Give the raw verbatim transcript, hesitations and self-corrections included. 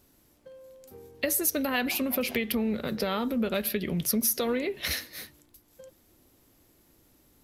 Essen ist mit einer halben Stunde Verspätung da, bin bereit für die Umzugsstory.